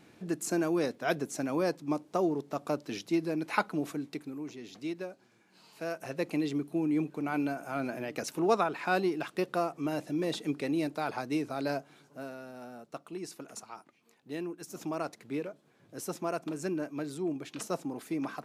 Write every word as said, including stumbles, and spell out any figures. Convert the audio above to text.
عدة سنوات عدة سنوات ما تطوروا الطاقات الجديدة، نتحكموا في التكنولوجيا الجديدة، فهذا كان يجب يكون يمكن عنا عنا انعكاس. في الوضع الحالي الحقيقة ما ثماش إمكانية تاع الحديث على آه تقليص في الأسعار، لأنه الاستثمارات كبيرة، استثمارات ما زلنا ملزوم باش نستثمروا في محطات